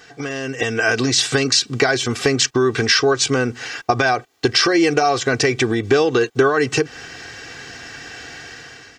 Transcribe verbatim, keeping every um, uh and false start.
and at least Fink's guys from Fink's group and Schwartzman about the trillion dollars it's going to take to rebuild it. They're already tipping.